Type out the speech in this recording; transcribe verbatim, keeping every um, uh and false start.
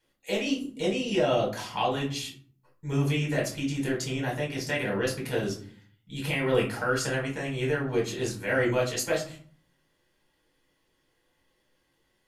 Any any uh, college movie that's P G thirteen, I think, is taking a risk because you can't really curse and everything either, which is very much, especially